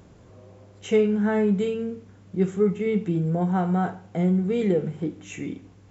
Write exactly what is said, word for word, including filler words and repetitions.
Chiang Hai Ding Zulkifli Bin Mohamed and William H Read